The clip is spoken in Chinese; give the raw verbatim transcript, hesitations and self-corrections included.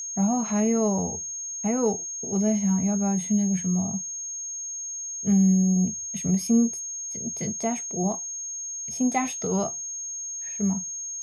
然后还有还有，我在想要不要去那个什么，嗯，什么新加加加士伯，新加士得是吗？